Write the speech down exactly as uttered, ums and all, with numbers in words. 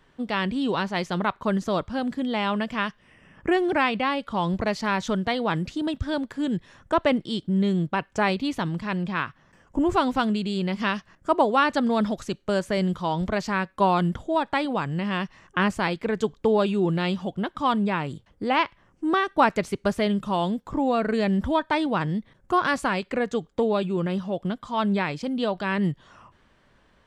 การที่อยู่อาศัยสำหรับคนโสดเพิ่มขึ้นแล้วนะคะเรื่องรายได้ของประชาชนไต้หวันที่ไม่เพิ่มขึ้นก็เป็นอีกหนึ่งปัจจัยที่สำคัญค่ะคุณผู้ฟังฟังดีๆนะคะเขาบอกว่าจำนวน หกสิบเปอร์เซ็นต์ ของประชากรทั่วไต้หวันนะคะอาศัยกระจุกตัวอยู่ในหกนครใหญ่และมากกว่า เจ็ดสิบเปอร์เซ็นต์ ของครัวเรือนทั่วไต้หวันก็อาศัยกระจุกตัวอยู่ในหกนครใหญ่เช่นเดียวกัน